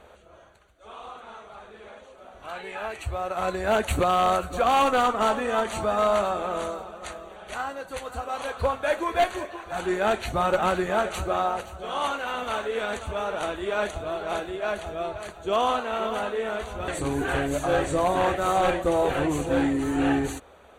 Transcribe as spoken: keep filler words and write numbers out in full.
علی اکبر علی اکبر جانم علی اکبر یعنی تو متبرک کن بگو بگو علی اکبر علی اکبر جانم علی اکبر علی اکبر علی اکبر جانم علی اکبر صوت اذانت داوودی